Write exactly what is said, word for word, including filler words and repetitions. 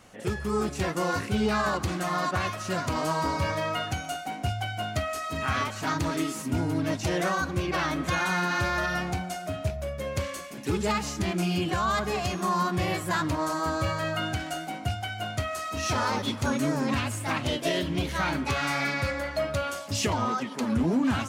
تو کوچه و خیابونا بچه ها پرچم و ریسمون و چراغ میبندن، تو جشن میلاد امام زمان شادی کنون از ته دل میخندن، شادی کنون از